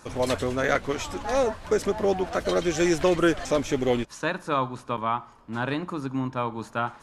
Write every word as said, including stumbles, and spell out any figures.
Zachowana pełna jakość, no powiedzmy produkt tak naprawdę, że jest dobry, sam się broni. W sercu Augustowa, na rynku Zygmunta Augusta